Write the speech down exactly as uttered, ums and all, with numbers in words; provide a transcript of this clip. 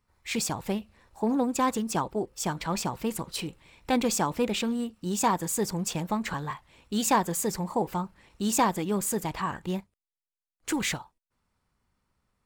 是小飞。红龙加紧脚步想朝小飞走去，但这小飞的声音一下子似从前方传来，一下子似从后方，一下子又似在他耳边。住手！